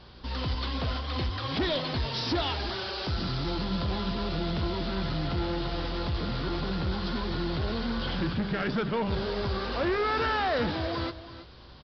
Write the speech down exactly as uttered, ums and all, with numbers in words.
Hit shot. You guys at home, are you ready?